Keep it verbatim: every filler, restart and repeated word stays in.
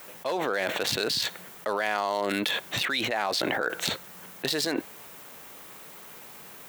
overemphasis around three thousand hertz. This isn't